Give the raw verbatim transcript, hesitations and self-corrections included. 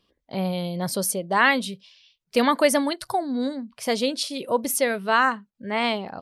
é, na sociedade, tem uma coisa muito comum, que se a gente observar, né,